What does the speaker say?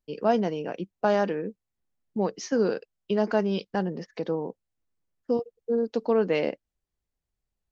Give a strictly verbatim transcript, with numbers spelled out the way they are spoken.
ワイナリーがいっぱいある、もうすぐ田舎になるんですけど、そういうところで、